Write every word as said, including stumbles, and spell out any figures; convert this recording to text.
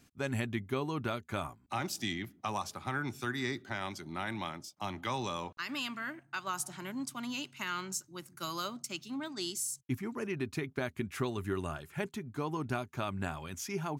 Then head to Golo dot com. I'm Steve. I lost one hundred thirty-eight pounds in nine months on Golo. I'm Amber. I've lost one hundred twenty-eight pounds with Golo Taking Release. If you're ready to take back control of your life, head to Golo dot com now and see how